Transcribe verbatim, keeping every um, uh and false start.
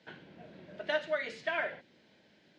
But that's where you start.